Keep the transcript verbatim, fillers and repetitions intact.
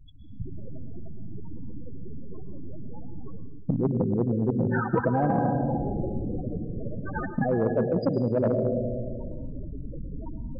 جدا جدا جدا وكمان ايوه طب انت بالنسبه لك